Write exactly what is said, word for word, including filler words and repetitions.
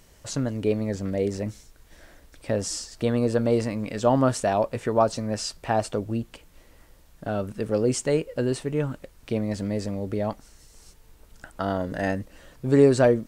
awesome and gaming is amazing. Because Gaming is Amazing is almost out. If you're watching this past a week of the release date of this video, Gaming is Amazing will be out. Um, and the videos I